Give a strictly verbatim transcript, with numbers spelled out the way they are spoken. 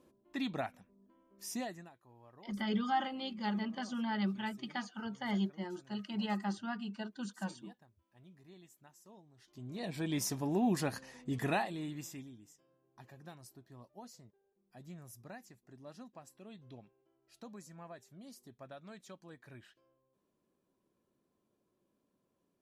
Три брата. Все одинакового роста. Eta hirugarrenik gardentasunaren praktika zorrotza egitea, ustelkeria kasuak ikertuz kasu. Они грелись на солнышке, нежились в лужах, играли и веселились. А когда наступила осень, один из братьев предложил построить дом, чтобы зимовать вместе под одной теплой крышей.